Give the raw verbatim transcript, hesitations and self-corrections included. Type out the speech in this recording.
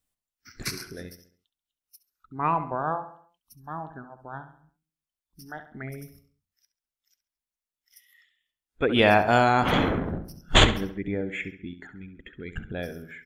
typically. Come on, bro. Come on, bro. Make me. But yeah, uh, I think the video should be coming to a close.